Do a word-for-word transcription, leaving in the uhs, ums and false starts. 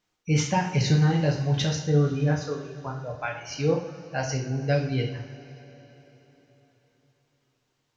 Esta es una de las muchas teorías sobre cuándo apareció la segunda grieta.